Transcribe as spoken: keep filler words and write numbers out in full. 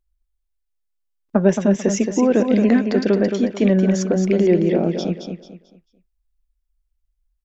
Abbastanza sicuro, il gatto trova Kitty nel nascondiglio di Rocky.